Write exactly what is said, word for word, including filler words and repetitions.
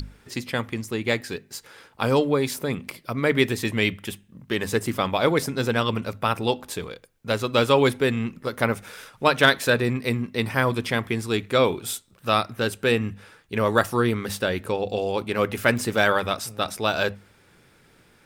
His Champions League exits, I always think, and maybe this is me just being a City fan, but I always think there's an element of bad luck to it. There's there's always been kind of, like Jack said, in, in, in how the Champions League goes, that there's been, you know, a refereeing mistake or, or you know, a defensive error that's that's led a